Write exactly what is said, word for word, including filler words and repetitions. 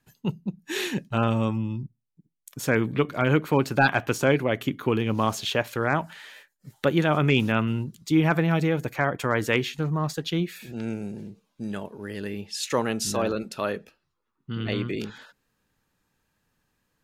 um, so look, I look forward to that episode where I keep calling him Master Chef throughout. But you know what I mean? Um, do you have any idea of the characterization of Master Chief? Mm, not really. Strong and silent no. type, mm-hmm. maybe.